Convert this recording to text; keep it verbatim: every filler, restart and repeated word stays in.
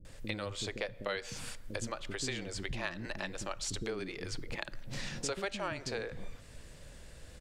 in order to get both as much precision as we can and as much stability as we can. So if we're trying to